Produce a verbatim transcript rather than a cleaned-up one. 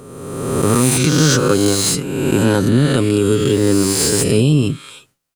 поднялся и на одном невыпрямленном состоянии